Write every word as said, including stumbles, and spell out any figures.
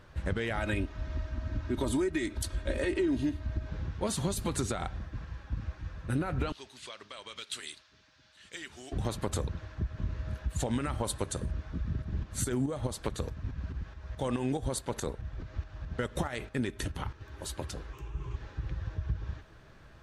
e be ya nan because we dey ehu what's hospitals are na na dram ko kufu ado ba oba betwe ehu hospital Fomena Hospital Sewa Hospital Konongo Hospital Bekwai in the Tepa Hospital